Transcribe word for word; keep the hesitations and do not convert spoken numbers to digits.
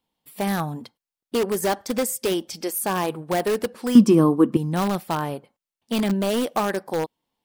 found. It was up to the state to decide whether the plea deal would be nullified. In a May article,